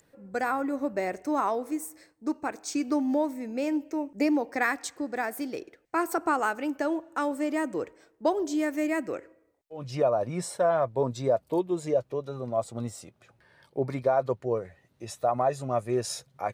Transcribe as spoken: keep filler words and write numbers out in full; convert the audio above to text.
Braulio Roberto Alves, do Partido Movimento Democrático Brasileiro. Passo a palavra, então, ao vereador. Bom dia, vereador. Bom dia, Larissa. Bom dia a todos e a todas do nosso município. Obrigado por estar mais uma vez aqui